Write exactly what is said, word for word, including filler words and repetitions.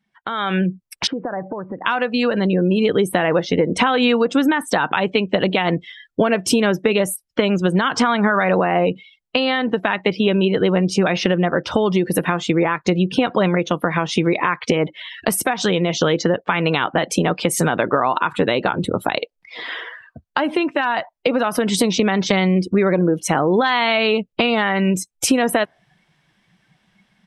Um, she said, I forced it out of you. And then you immediately said, I wish she didn't tell you, which was messed up. I think that, again, one of Tino's biggest things was not telling her right away. And the fact that he immediately went to, I should have never told you because of how she reacted. You can't blame Rachel for how she reacted, especially initially to the, finding out that Tino kissed another girl after they got into a fight. I think that it was also interesting. She mentioned we were going to move to L A, and Tino said,